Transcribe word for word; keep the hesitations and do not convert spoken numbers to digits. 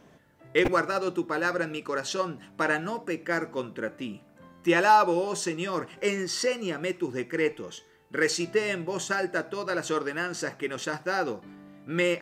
He guardado tu palabra en mi corazón para no pecar contra ti. Te alabo, oh Señor, enséñame tus decretos. Recité en voz alta todas las ordenanzas que nos has dado. Me